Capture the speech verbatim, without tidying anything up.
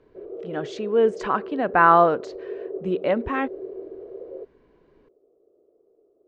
you know, she was talking about the impact